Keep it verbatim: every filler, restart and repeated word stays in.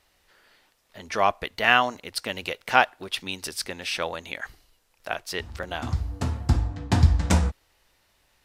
and drop it down, it's going to get cut, which means it's going to show in here. That's it for now.